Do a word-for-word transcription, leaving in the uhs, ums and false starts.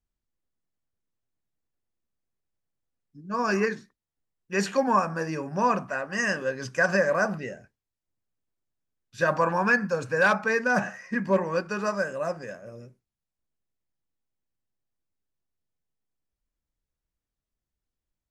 No, y es, y es como a medio humor también, porque es que hace gracia. O sea, por momentos te da pena y por momentos hace gracia.